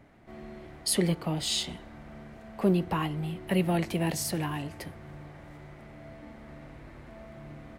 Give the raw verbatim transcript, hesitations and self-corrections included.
sulle cosce, con i palmi rivolti verso l'alto.